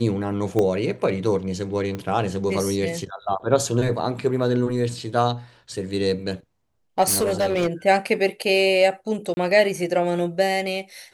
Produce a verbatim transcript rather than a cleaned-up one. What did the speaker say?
un anno fuori e poi ritorni se vuoi rientrare, se vuoi Sì, fare sì. l'università là. Però secondo me anche prima dell'università servirebbe una cosa del Assolutamente, anche perché appunto magari si trovano bene,